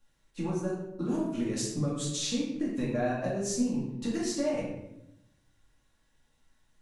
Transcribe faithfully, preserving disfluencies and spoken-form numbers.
She was the loveliest, most shapely thing I have ever seen, to this day.